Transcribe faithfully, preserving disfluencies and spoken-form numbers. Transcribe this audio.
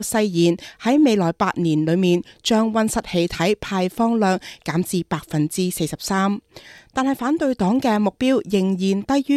誓言喺未來八年裏面將溫室氣體排放量減至百分之四十三，但係反對黨嘅目標仍然低於